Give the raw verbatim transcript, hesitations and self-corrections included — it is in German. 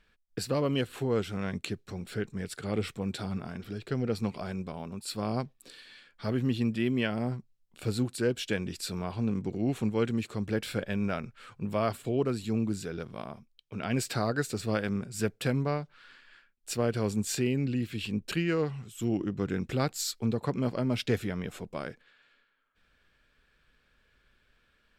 Es war bei mir vorher schon ein Kipppunkt, fällt mir jetzt gerade spontan ein. Vielleicht können wir das noch einbauen. Und zwar habe ich mich in dem Jahr versucht, selbstständig zu machen im Beruf und wollte mich komplett verändern und war froh, dass ich Junggeselle war. Und eines Tages, das war im September zweitausendzehn, lief ich in Trier so über den Platz und da kommt mir auf einmal Steffi an mir vorbei.